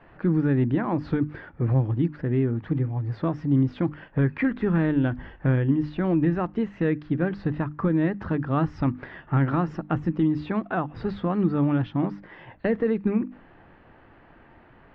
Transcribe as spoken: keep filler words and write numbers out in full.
que vous allez bien en ce vendredi. Vous savez, euh, tous les vendredis soirs, c'est l'émission euh, culturelle, euh, l'émission des artistes euh, qui veulent se faire connaître grâce, hein, grâce à cette émission. Alors, ce soir, nous avons la chance, elle est avec nous.